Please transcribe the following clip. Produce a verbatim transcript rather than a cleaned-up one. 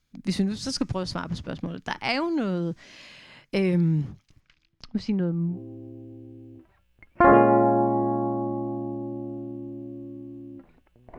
hvis vi nu så skal prøve at svare på spørgsmålet, der er jo noget, øhm, må sige noget,